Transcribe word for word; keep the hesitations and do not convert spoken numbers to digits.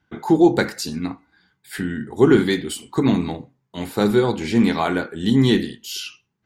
Kouropatkine fut relevé de son commandement en faveur du général Liniévitch.